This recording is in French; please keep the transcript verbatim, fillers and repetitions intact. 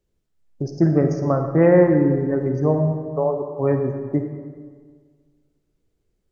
le style vestimentaire et les régions dont je pourrais visiter.